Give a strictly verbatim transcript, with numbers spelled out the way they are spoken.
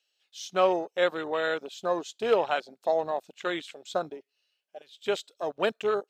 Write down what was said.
snow everywhere. The snow still hasn't fallen off the trees from Sunday, and it's just a winter